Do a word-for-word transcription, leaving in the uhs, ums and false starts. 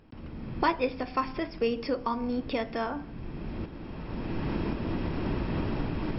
What is the fastest way to Omni Theatre?